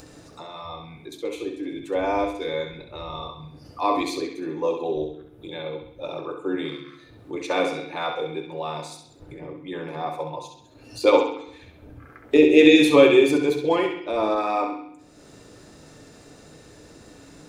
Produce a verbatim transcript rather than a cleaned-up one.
um, especially through the draft and um, obviously through local, you know, uh, recruiting, which hasn't happened in the last, you know, year and a half almost. So it, it is what it is at this point. Um,